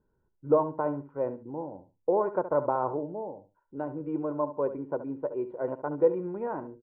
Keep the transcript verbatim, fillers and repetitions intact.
long-time friend mo or katrabaho mo na hindi mo naman pwedeng sabihin sa H R na tanggalin mo yan